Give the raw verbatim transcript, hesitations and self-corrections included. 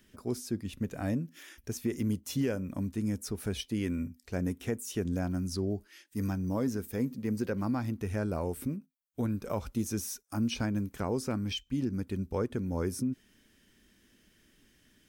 großzügig mit ein, dass wir imitieren, um Dinge zu verstehen. Kleine Kätzchen lernen so, wie man Mäuse fängt, indem sie der Mama hinterherlaufen. Und auch dieses anscheinend grausame Spiel mit den Beutemäusen